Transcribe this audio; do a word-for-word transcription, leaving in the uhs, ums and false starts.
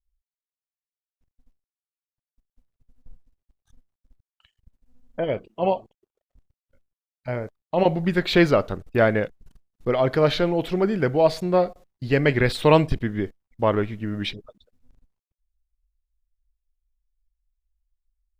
Evet ama evet. Ama bu bir tık şey zaten. Yani böyle arkadaşlarınla oturma değil de bu aslında yemek, restoran tipi bir barbekü gibi bir şey.